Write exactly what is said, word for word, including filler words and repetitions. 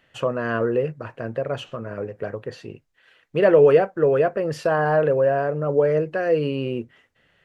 razonable, bastante razonable, claro que sí. Mira, lo voy a, lo voy a pensar, le voy a dar una vuelta y